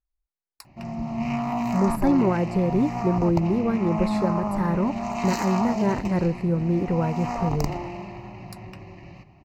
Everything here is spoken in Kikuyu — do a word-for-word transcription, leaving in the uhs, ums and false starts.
Mũsaimo wa Njeri nĩ mũini wa nyĩmbo cia mataro na ainaga na rũthiomi rwa Gĩkũyũ.